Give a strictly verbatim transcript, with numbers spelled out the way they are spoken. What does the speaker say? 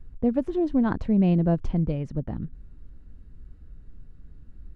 Their visitors were not to remain above ten days with them.